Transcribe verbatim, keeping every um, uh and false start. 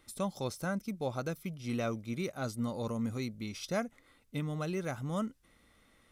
دوستان خواستند که با هدف جلوگیری از ناآرامی‌های بیشتر امام علی رحمان